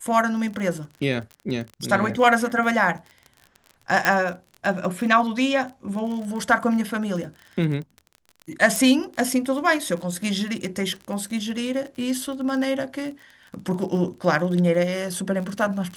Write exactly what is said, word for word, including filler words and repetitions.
fora numa empresa. Yeah, yeah, estar yeah. oito horas a trabalhar. A, a, a, ao final do dia vou, vou estar com a minha família. Uhum. Assim, assim tudo bem. Se eu conseguir gerir, tens que conseguir gerir isso de maneira que... Porque, claro, o dinheiro é super importante. Nós